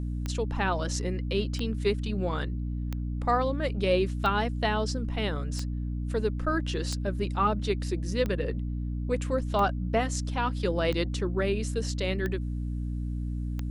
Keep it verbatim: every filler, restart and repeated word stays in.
Crystal Palace in eighteen fifty-one, Parliament gave five thousand pounds for the purchase of the objects exhibited, which were thought best calculated to raise the standard of